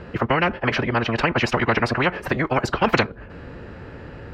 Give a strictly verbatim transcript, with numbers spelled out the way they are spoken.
from burnout and make sure that you're managing your time as you start your graduate nursing career so that you are as confident